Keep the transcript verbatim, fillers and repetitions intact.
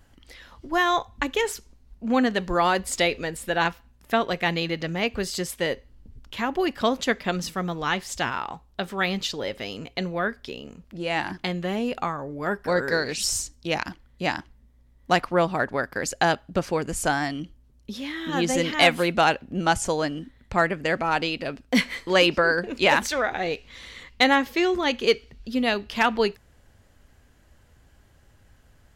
Well, I guess one of the broad statements that I felt like I needed to make was just that cowboy culture comes from a lifestyle of ranch living and working. Yeah. And they are workers. Workers. Yeah. Yeah. Like real hard workers, up before the sun. Yeah. Using have... every bo- muscle and part of their body to labor. Yeah. That's right. And I feel like it, you know, cowboy